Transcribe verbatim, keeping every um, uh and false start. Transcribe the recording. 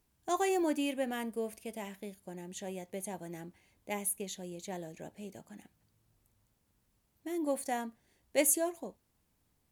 آقای مدیر به من گفت که تحقیق کنم، شاید بتوانم دستکش‌های جلال را پیدا کنم. من گفتم بسیار خوب.